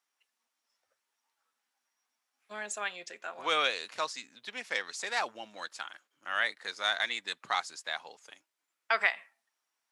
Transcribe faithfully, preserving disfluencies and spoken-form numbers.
Lawrence, I want you to take that one. Wait, wait, Kelsey, do me a favor. Say that one more time, all right? Because I, I need to process that whole thing. Okay.